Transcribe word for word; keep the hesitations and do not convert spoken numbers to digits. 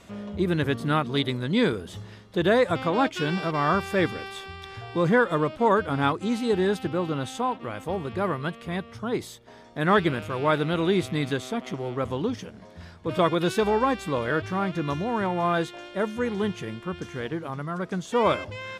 even if it's not leading the news. Today, a collection of our favorites. We'll hear a report on how easy it is to build an assault rifle the government can't trace, an argument for why the Middle East needs a sexual revolution. We'll talk with a civil rights lawyer trying to memorialize every lynching perpetrated on American soil.